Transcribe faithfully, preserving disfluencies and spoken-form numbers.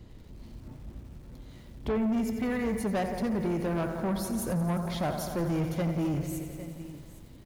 During these periods of activity, there are courses and workshops for the attendees.